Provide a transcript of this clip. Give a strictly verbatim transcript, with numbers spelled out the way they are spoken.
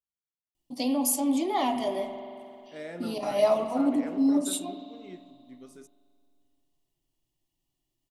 Não tem noção de nada, né? É, não E aí, ao parece, longo sabe? do É um processo curso, muito bonito de você